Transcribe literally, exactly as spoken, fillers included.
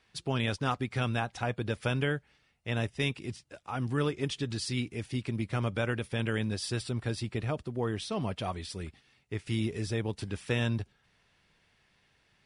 Spillane has not become that type of defender. And I think it's, I'm really interested to see if he can become a better defender in this system, because he could help the Warriors so much, obviously, if he is able to defend